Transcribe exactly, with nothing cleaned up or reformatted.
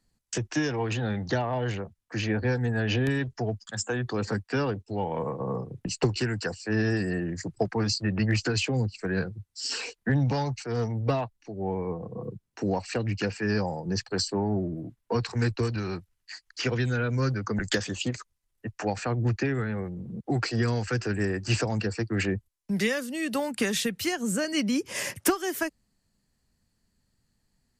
C'était à l'origine un garage que j'ai réaménagé pour installer le torréfacteur et pour euh, stocker le café. Et je propose aussi des dégustations. Donc il fallait une banque, un bar pour euh, pouvoir faire du café en espresso ou autres méthodes qui reviennent à la mode comme le café filtre et pouvoir faire goûter ouais, aux clients en fait les différents cafés que j'ai. Bienvenue donc chez Pierre Zanelli, torréfacteur.